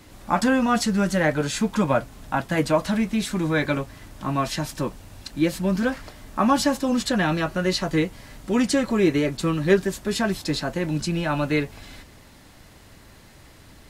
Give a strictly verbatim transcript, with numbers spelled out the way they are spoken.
আঠারোই মার্চ দু হাজার এগারো শুক্রবার, আর তাই যথারীতি শুরু হয়ে গেল আমার স্বাস্থ্য। ইয়েস বন্ধুরা, আমার স্বাস্থ্য অনুষ্ঠানে আমি আপনাদের সাথে পরিচয় করিয়ে দিই একজন হেলথ স্পেশালিস্টের সাথে, এবং যিনি আমাদের